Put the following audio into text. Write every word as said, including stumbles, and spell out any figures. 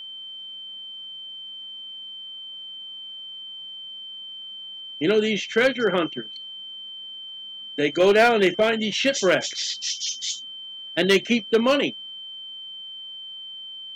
You know, these treasure hunters, they go down and they find these shipwrecks, and they keep the money.